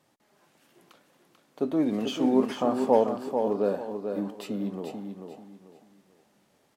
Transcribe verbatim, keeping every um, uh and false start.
Dydw i ddim yn siŵr pa ffordd oedd e i'w tŷ nhw.